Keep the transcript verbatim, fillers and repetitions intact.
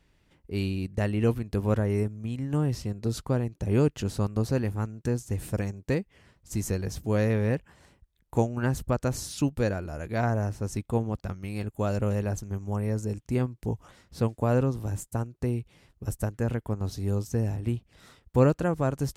Y Dalí lo pintó por ahí de mil novecientos cuarenta y ocho. Son dos elefantes de frente, si se les puede ver, con unas patas súper alargadas, así como también el cuadro de las Memorias del Tiempo. Son cuadros bastante, bastante reconocidos de Dalí. Por otra parte